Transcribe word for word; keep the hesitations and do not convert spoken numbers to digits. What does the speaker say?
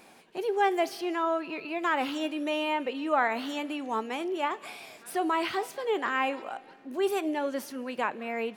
Anyone that's, you know, you're, you're not a handyman, but you are a handy woman, yeah? So my husband and I, we didn't know this when we got married,